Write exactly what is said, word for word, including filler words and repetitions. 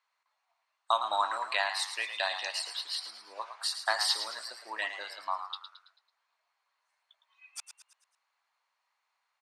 A monogastric digestive system works as soon as the food enters the mouth.